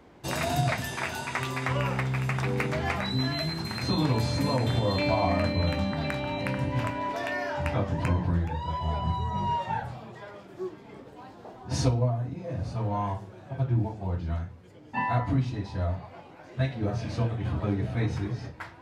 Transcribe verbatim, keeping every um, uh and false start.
It's a little slow for a bar, but felt appropriate at the moment. So, uh, yeah, so um, I'm gonna do one more joint. I appreciate y'all. Thank you. I see so many familiar faces.